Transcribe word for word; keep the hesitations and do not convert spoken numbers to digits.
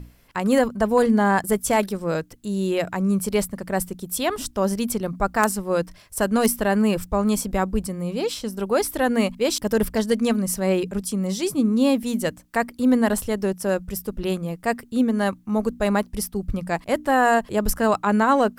Они довольно затягивают, и они интересны как раз-таки тем, что зрителям показывают, с одной стороны, вполне себе обыденные вещи, с другой стороны, вещи, которые в каждодневной своей рутинной жизни не видят, как именно расследуется преступление, как именно могут поймать преступника. Это, я бы сказала, аналог